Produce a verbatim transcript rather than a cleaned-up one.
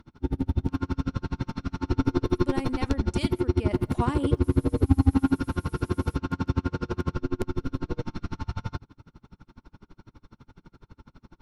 But I never did forget quite.